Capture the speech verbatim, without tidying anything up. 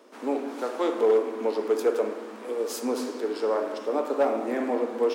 Ну, какой бы, может быть, в этом смысл переживания, что она тогда не может больше